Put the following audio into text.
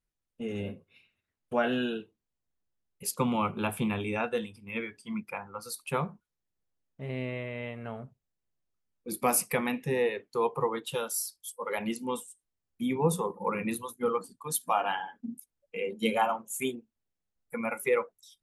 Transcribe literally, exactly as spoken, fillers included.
Eh, ¿cuál es como la finalidad de la ingeniería bioquímica? ¿Lo has escuchado? Eh, no. Pues básicamente tú aprovechas pues, organismos vivos o organismos biológicos para eh, llegar a un fin. ¿Qué me refiero?